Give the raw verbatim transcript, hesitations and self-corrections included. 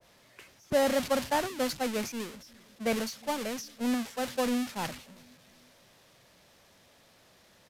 Se reportaron dos fallecidos, de los cuales uno fue por infarto.